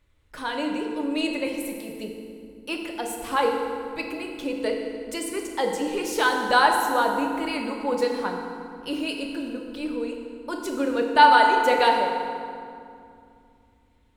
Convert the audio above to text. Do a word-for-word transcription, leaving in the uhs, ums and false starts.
ਖਾਣੇ ਦੀ ਉਮੀਦ ਨਹੀਂ ਸੀ ਕੀਤੀ। ਇੱਕ ਅਸਥਾਈ ਪਿਕਨਿਕ ਖੇਤਰ ਜਿਸ ਵਿੱਚ ਅਜਿਹੇ ਸ਼ਾਨਦਾਰ ਸੁਆਦੀ ਘਰੇਲੂ ਭੋਜਨ ਹਨ। ਇਹ ਇੱਕ ਲੁਕੀ ਹੋਈ ਉੱਚ ਗੁਣਵੱਤਾ ਵਾਲੀ ਜਗ੍ਹਾ ਹੈ।